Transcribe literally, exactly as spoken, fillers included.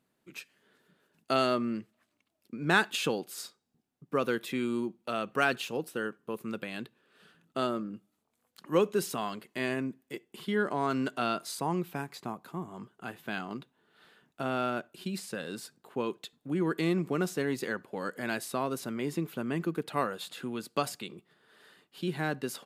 huge. Um, Matt Schultz, brother to uh, Brad Schultz, they're both in the band, um, wrote this song. And it, here on uh, songfacts dot com, I found, uh, he says, quote, "We were in Buenos Aires airport and I saw this amazing flamenco guitarist who was busking. He had this